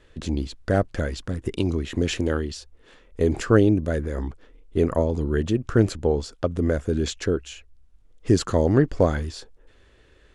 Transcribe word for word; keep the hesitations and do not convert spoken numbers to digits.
baptized by the English missionaries, and trained by them in all the rigid principles of the Methodist Church. His calm replies,